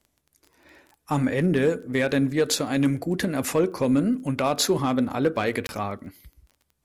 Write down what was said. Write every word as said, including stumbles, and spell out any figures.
Am Ende werden wir zu einem guten Erfolg kommen, und dazu haben alle beigetragen.